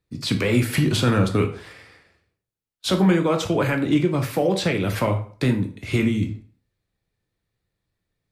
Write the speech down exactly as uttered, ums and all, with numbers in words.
tilbage i firserne og sådan noget, så kunne man jo godt tro, at han ikke var fortaler for den hellige